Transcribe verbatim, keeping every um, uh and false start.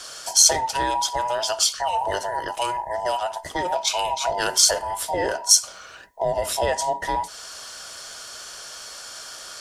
Sometimes when there's extreme weather event, we want to clean a change and get seven floods. All the floods will come